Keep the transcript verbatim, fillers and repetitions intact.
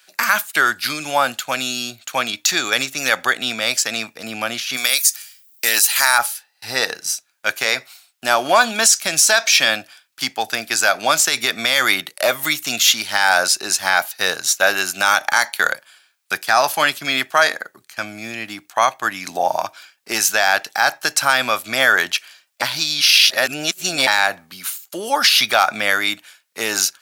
After June first, twenty twenty-two, anything that Britney makes, any any money she makes, is half his, okay? Now, one misconception people think is that once they get married, everything she has is half his. That is not accurate. The California Community, Pri- Community Property Law is that at the time of marriage, he, anything he had before she got married is